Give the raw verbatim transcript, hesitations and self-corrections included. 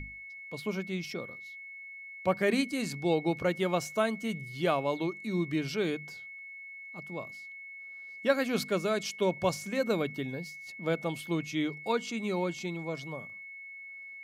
Послушайте еще раз. «Покоритесь Богу, противостаньте дьяволу, и убежит от вас». Я хочу сказать, что последовательность в этом случае очень и очень важна.